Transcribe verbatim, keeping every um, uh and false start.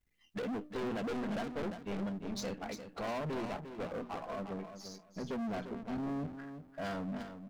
Để mục tiêu là bên mình đánh tốt thì mình cũng sẽ phải có đi gặp gỡ họ, rồi nói chung là cũng uh,